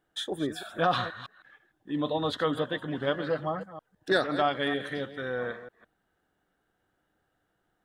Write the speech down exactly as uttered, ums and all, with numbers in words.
of niet? Ja, iemand anders koos dat ik hem moet hebben, zeg maar. Ja. En daar reageert uh,